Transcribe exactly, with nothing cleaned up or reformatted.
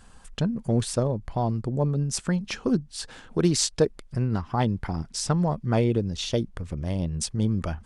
Often also upon the women's French hoods would he stick in the hind part, somewhat made in the shape of a man's member.